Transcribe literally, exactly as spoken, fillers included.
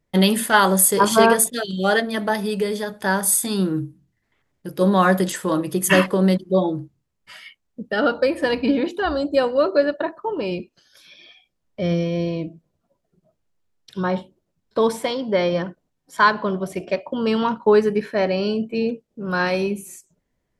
Eu nem falo, se- chega Aham. essa hora, minha barriga já tá assim. Eu tô morta de fome. O que que você vai comer de bom? Eu tava pensando aqui justamente em alguma coisa para comer, mas tô sem ideia. Sabe quando você quer comer uma coisa diferente, mas